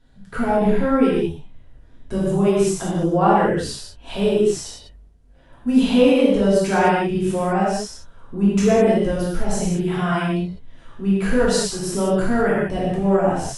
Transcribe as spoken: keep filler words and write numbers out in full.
cried, "Hurry!" The voice of the waters, "Haste!" We hated those driving before us, we dreaded those pressing behind, we cursed the slow current that bore us,